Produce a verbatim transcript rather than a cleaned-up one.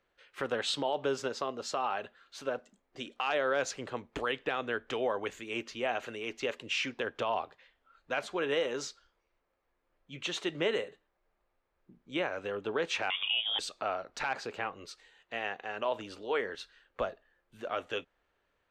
for their small business on the side so that the I R S can come break down their door with the A T F and the A T F can shoot their dog. That's what it is. You just admitted. Yeah, they're the rich have uh, tax accountants and, and all these lawyers, but the, uh, the